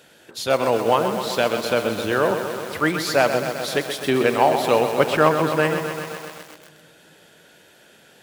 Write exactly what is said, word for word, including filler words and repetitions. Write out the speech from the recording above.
seven oh one, seven seven zero, three seven six two. And also, what's your uncle's name?